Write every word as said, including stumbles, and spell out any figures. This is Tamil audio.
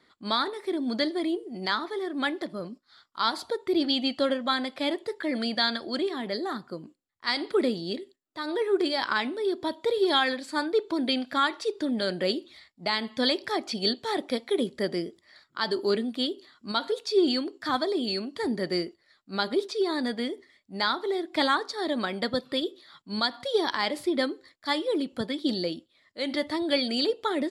மாநகர முதல்வரின் நாவலர் மண்டபம் ஆஸ்பத்திரி வீதி தொடர்பான கருத்துக்கள் மீதான உரையாடல் ஆகும். அன்புடையீர் தங்களுடைய அண்மைய பத்திரிகையாளர் சந்திப்பொன்றின் காட்சி துண்டொன்றை டான் தொலைக்காட்சியில் பார்க்க கிடைத்தது. அது ஒருங்கே மகிழ்ச்சியையும் கவலையையும் தந்தது. மகிழ்ச்சியானது நாவலர் கலாச்சார மண்டபத்தை மத்திய அரசிடம் கையளிப்பது இல்லை என்ற தங்கள் நிலைப்பாடு